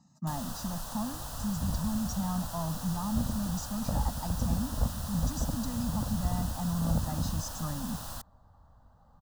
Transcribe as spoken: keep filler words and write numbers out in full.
Sheriff Poe tells the tiny town of Yarmouth, Nova Scotia at eighteen, with just a dirty hockey bag and an audacious dream.